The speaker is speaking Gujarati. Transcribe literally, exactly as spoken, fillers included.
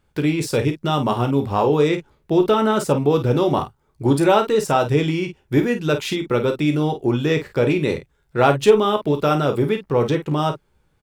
ત્રી સહિતના મહાનુભાવોએ પોતાના સંબોધનોમાં ગુજરાતે સાધેલી વિવિધલક્ષી પ્રગતિનો ઉલ્લેખ કરીને રાજ્યમાં પોતાના વિવિધ પ્રોજેક્ટમાં